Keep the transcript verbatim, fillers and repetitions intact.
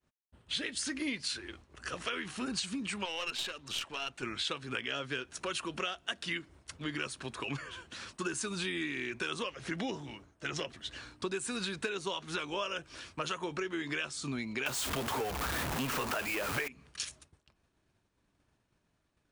Gente, seguinte, Rafael Infante, vinte e uma horas, Teatro dos Quatro, Shopping da Gávea. Você pode comprar aqui, no ingresso ponto com. Tô descendo de Teresópolis, Friburgo, Teresópolis. Tô descendo de Teresópolis agora, mas já comprei meu ingresso no ingresso ponto com. Infantaria, vem!